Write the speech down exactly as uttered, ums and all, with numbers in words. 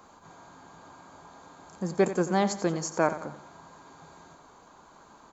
сбер ты знаешь тони старка